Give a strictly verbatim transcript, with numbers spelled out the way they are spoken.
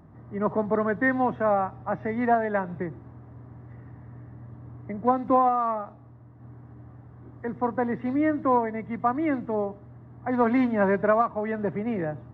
y nos comprometemos a, a seguir adelante. En cuanto a el fortalecimiento en equipamiento, hay dos líneas de trabajo bien definidas.